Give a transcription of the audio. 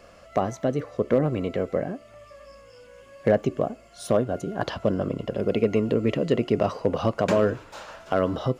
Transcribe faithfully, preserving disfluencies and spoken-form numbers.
পাঁচ বাজি সোতৰ মিনিটৰ পৰা ৰাতিপুৱা ছয় বাজি আঠাৱন্ন মিনিটলৈ। গতিকে দিনটোৰ ভিতৰত যদি কিবা শুভ কামৰ আৰম্ভ